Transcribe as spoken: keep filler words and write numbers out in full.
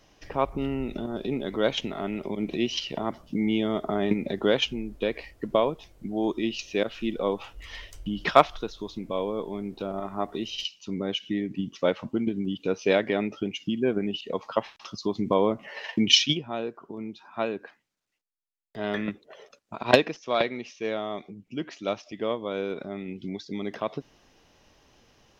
Karten äh, in Aggression an und ich habe mir ein Aggression-Deck gebaut, wo ich sehr viel auf die Kraftressourcen baue und da äh, habe ich zum Beispiel die zwei Verbündeten, die ich da sehr gern drin spiele, wenn ich auf Kraftressourcen baue, in She-Hulk und Hulk. Ähm, Hulk ist zwar eigentlich sehr glückslastiger, weil ähm, du musst immer eine Karte